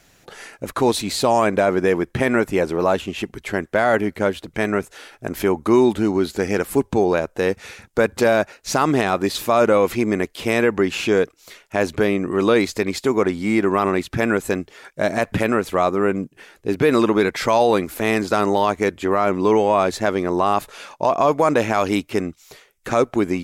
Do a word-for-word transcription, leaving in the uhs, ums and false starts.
Of course, he signed over there with Penrith. He has a relationship with Trent Barrett, who coached at Penrith, and Phil Gould, who was the head of football out there. But uh, somehow this photo of him in a Canterbury shirt has been released, and he's still got a year to run on his Penrith and uh, at Penrith rather. And there's been a little bit of trolling. Fans don't like it. Jerome Luai is having a laugh. I, I wonder how he can cope with the